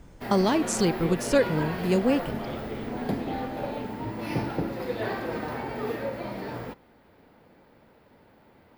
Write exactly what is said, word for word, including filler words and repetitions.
A light sleeper would certainly be awakened.